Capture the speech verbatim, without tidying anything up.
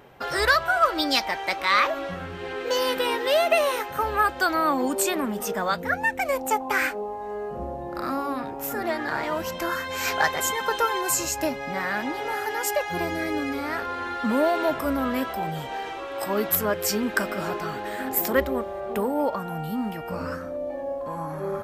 鱗を見にゃかったかい？めでめで、困ったな。お家への道がわかんなくなっちゃった。うん、釣れないお人、私のことを無視して何にも話してくれないのね。盲目の猫に、こいつは人格破綻、それとローアの人魚か。